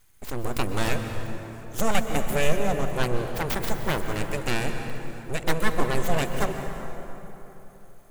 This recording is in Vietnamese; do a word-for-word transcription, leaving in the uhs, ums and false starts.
Trong bối cảnh mới, du lịch được ví như một ngành chăm sóc sức khỏe của nền kinh tế. Những đóng góp của ngành du lịch không